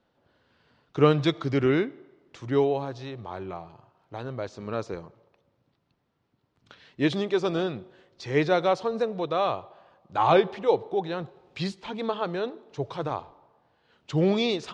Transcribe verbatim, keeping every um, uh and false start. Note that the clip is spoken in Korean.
그런즉 그들을 두려워하지 말라라는 말씀을 하세요. 예수님께서는 제자가 선생보다 나을 필요 없고 그냥 비슷하기만 하면 족하다. 종이